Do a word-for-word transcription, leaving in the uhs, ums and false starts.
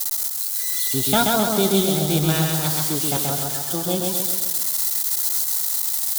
The shop of the and the man asked to shut up to it.